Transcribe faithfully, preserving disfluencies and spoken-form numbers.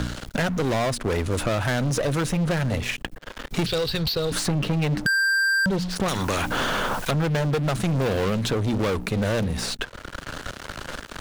At the last wave of her hands, everything vanished. He felt himself sinking into slumber, and remembered nothing more until he woke in earnest.